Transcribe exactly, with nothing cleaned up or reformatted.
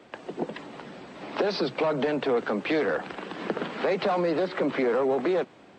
This is plugged into a computer. They tell me this computer will be at